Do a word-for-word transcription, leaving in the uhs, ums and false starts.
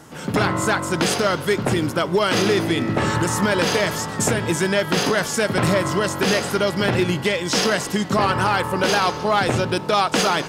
Black sacks of disturbed victims that weren't living. The smell of deaths, scent is in every breath. Severed heads resting next to those mentally getting stressed, who can't hide from the loud cries of the dark side.